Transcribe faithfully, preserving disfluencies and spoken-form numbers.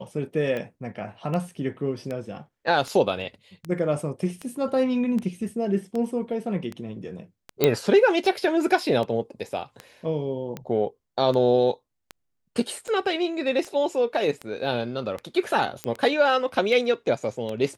忘れて、なんか話す気力を失うじゃん。ああ、そうだね。だから、その適切なタイミングに適切なレスポンスを返さなきゃいけないんだよね。え、それがめちゃくちゃ難しいなと思っててさ、おーこう、あのー適切なタイミングでレスポンスを返す。あ、なんだろう、結局さ、その会話の噛み合いによってはさ、そのレス